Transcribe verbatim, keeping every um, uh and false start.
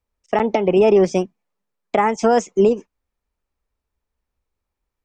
front and rear using transverse leaf